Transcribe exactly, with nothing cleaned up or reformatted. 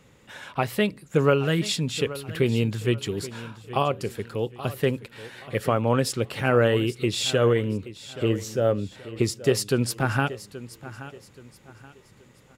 I think the relationships between the individuals are difficult. I think, if I'm honest, Le Carré is showing his um, his distance, perhaps.